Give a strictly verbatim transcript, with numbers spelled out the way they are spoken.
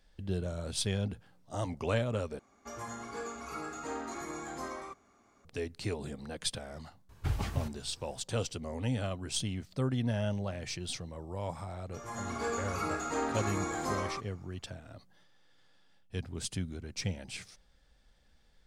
that I send, I'm glad of it. They'd kill him next time. On this false testimony, I received thirty-nine lashes from a rawhide on the bareback, cutting the flesh every time. It was too good a chance